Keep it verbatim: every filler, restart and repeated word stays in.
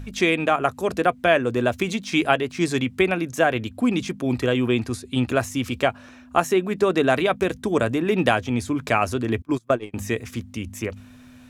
vicenda, la Corte d'Appello della F I G C ha deciso di penalizzare di quindici punti la Juventus in classifica, a seguito della riapertura delle indagini sul caso delle plusvalenze fittizie.